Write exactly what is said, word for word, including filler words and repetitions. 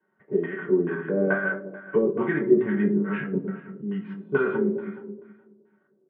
Okay, cool. Uh, but we're going to get him in. He's certain